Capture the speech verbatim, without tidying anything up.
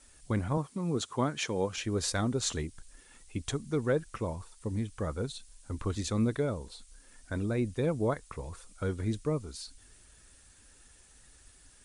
When Hoffmann was quite sure she was sound asleep, he took the red cloth from his brothers and put it on the girls, and laid their white cloth over his brothers.